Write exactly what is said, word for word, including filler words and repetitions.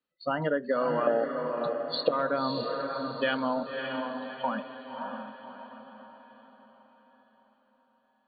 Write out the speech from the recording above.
So I'm going to go uh, stardom, demo, point.